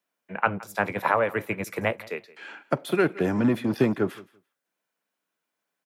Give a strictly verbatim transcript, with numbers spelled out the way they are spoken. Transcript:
an understanding of how everything is connected. Absolutely. I mean, if you think of